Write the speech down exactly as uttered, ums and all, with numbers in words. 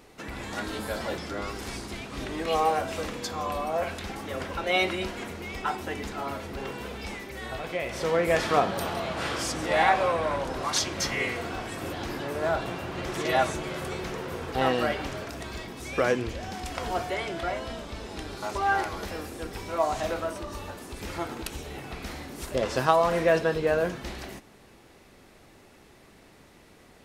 You got like drums. Elon, I play guitar. Yo, I'm Andy. I play guitar. Okay, so where are you guys from? Seattle, Washington. Yeah. Seattle. And Brighton. Brighton. Oh dang, Brighton. What? They're, they're, they're all ahead of us. Okay, so how long have you guys been together?